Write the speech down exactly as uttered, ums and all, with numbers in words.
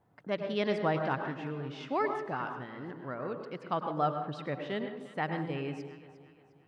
that he and his wife, Doctor Julie Schwartz Gottman, wrote. It's called The Love Prescription, Seven Days